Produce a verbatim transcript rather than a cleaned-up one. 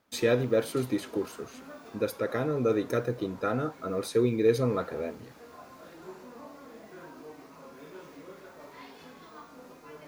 Pronuncià diversos discursos, destacant el dedicat a Quintana en el seu ingrés en l'Acadèmia.